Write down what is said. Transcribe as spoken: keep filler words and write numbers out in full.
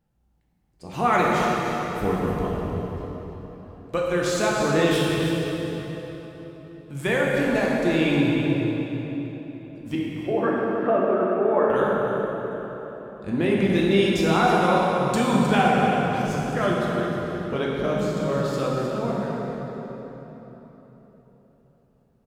It's a hard issue for the Republicans, but they're separate issues. They're connecting the importance of the border and maybe the need to, I don't know, do better as a country when it comes to our southern border.